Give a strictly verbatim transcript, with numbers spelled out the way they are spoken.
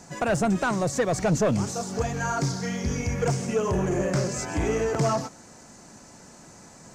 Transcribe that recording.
presentant les seves cançons. Quantes buenas vibraciones quiero